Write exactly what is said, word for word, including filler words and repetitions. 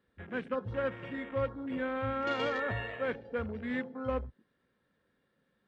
μες στο ψεύτικο δουλειά, πέστε μου δίπλα